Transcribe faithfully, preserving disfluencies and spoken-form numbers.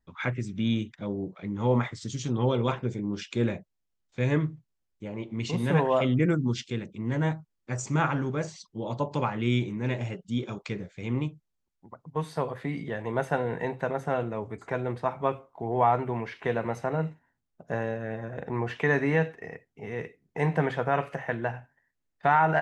او حاسس بيه، او ان هو ما حسسوش ان هو لوحده في المشكله. فاهم؟ يعني مش ان بص انا هو احل له المشكله، ان انا اسمع له بس واطبطب عليه، ان انا اهديه او كده. فاهمني؟ بص هو في يعني مثلا انت مثلا لو بتكلم صاحبك وهو عنده مشكلة مثلا، آه، المشكلة ديت آه، انت مش هتعرف تحلها، فعلى